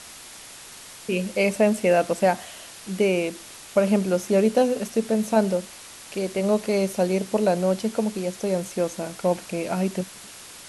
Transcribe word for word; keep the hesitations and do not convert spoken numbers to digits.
Sí, esa ansiedad, o sea, de, por ejemplo, si ahorita estoy pensando que tengo que salir por la noche, es como que ya estoy ansiosa, como que, ay, te-